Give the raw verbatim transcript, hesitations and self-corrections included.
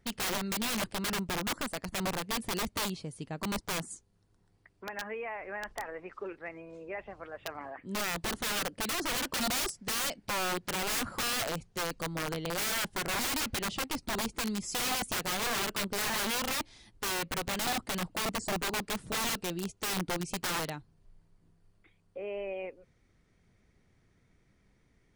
Jessica, bienvenida, nos quemaron por brujas. Acá estamos Raquel, Celeste y Jessica. ¿Cómo estás? Buenos días y buenas tardes, disculpen y gracias por la llamada. No, por favor, queremos hablar con vos de tu trabajo este, como delegada ferroviaria, pero ya que estuviste en Misiones y acabamos de hablar con Clara Aguirre, te proponemos que nos cuentes un poco qué fue lo que viste en tu visita a Vera. Eh,